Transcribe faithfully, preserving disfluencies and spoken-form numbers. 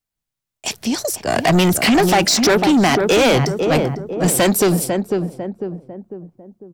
it feels good. I mean, it's kind of like stroking that id, like a sense of sense of sense of sense of sense of